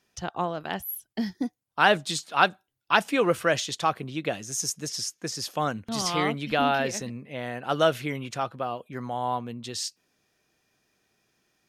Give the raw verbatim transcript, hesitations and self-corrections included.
to all of us. I've just, I've, I feel refreshed just talking to you guys. This is, this is, this is fun. Aww, just hearing you guys. You. And, and I love hearing you talk about your mom and just,